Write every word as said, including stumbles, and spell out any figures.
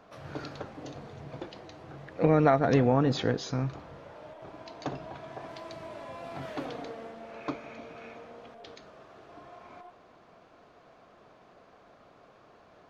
Well, not that any warnings for it, so.